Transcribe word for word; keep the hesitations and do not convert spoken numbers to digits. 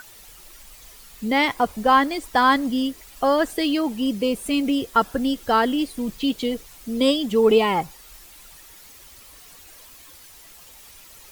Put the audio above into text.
नै अफगानिस्तान गी असहयोगी देसें दी अपनी काली सूची च नेईं जोड़ेआ ऐ।